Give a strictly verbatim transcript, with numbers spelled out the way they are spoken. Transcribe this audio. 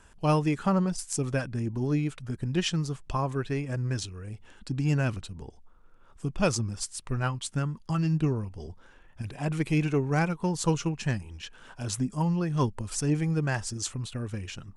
while the economists of that day believed the conditions of poverty and misery to be inevitable. The pessimists pronounced them unendurable, and advocated a radical social change as the only hope of saving the masses from starvation.